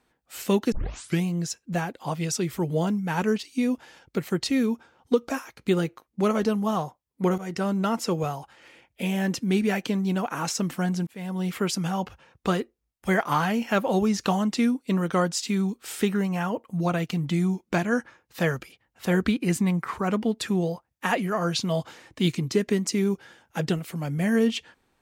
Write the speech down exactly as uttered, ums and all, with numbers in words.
Focus things that obviously, for one, matter to you, but for two, look back, be like, what have I done well? What have I done not so well? And maybe I can, you know, ask some friends and family for some help. But where I have always gone to in regards to figuring out what I can do better, therapy. Therapy is an incredible tool at your arsenal that you can dip into. I've done it for my marriage.